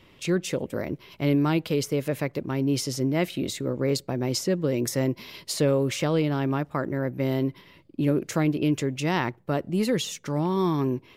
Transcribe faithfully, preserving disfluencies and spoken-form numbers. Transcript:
your children. And in my case, they've affected my nieces and nephews who are raised by my siblings. And so Shelley and I, my partner, have been, you know, trying to interject. But these are strong